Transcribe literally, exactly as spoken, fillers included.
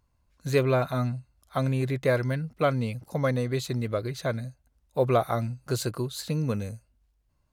जेब्ला आं आंनि रिटायारमेन्ट प्लाननि खमायनाय बेसेननि बागै सानो, अब्ला आं गोसोखौ स्रिं मोनो।